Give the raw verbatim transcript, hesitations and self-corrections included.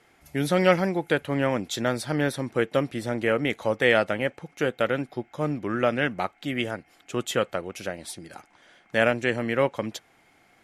윤석열 한국 대통령은 지난 삼 일 선포했던 비상계엄이 거대 야당의 폭주에 따른 국헌 문란을 막기 위한 조치였다고 주장했습니다. 내란죄 혐의로 검찰